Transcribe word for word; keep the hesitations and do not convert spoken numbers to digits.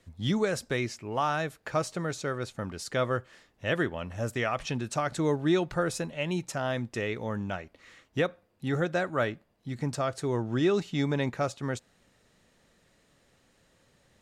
U S-based live customer service from Discover. Everyone has the option to talk to a real person anytime, day or night. Yep, you heard that right. You can talk to a real human in customer